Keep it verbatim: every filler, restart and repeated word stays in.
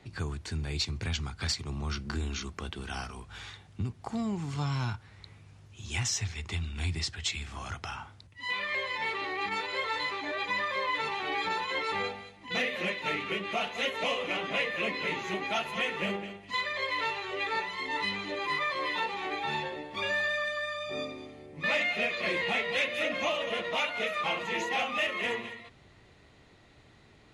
Căutând aici în preajma casei lui Moș Gânju pădurarul, nu cumva... Ia să vedem noi despre ce e vorba. Mai clăcăi, întoarceți ora, mai clăcăi, jucați mereu. Mai clăcăi, haideți în horă, bateți, arzi ăștia mereu.